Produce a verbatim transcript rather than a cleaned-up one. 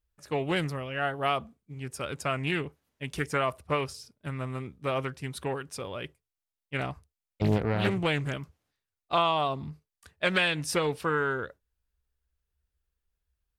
goal wins. We're like, all right, Rob, it's it's on you, and kicked it off the post, and then the, the other team scored. So like, you know, you can blame him. Um, and then so for